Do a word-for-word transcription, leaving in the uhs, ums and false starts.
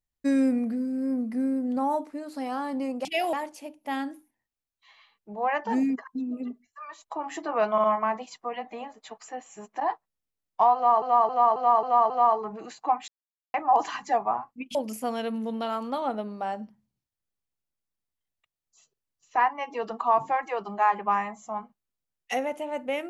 Güm güm güm ne yapıyorsa yani Şey oldu. gerçekten Bu arada güm birkaç güm gündür güm. bizim üst komşu da böyle normalde hiç böyle değildi. Çok sessizdi. Allah Allah Allah Allah Allah Allah Allah bir üst komşu şey mi oldu acaba? Bir şey oldu sanırım bundan anlamadım ben. Sen ne diyordun? Kuaför diyordun galiba en son. Evet evet benim